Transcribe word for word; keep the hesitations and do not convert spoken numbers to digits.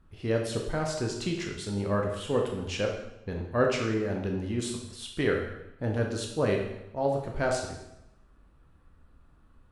He had surpassed his teachers in the art of swordsmanship, in archery, and in the use of the spear, and had displayed all the capacity